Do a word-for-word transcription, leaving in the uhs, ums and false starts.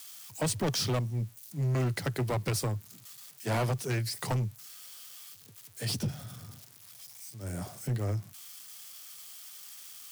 Ostblock-Schlampen-Müllkacke war besser. Ja, was, ey, komm. Echt. Naja, egal.